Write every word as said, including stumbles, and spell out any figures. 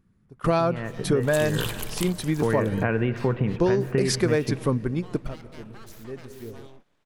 The crowd, yeah, to avenge, seemed to be the following. Out of these four teams, Bull excavated from beneath the Publican, led the field.